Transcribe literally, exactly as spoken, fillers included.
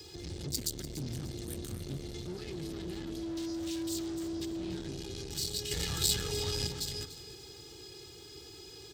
What's expecting now, Blake Carter? We're waiting to find out. This is K R zero one.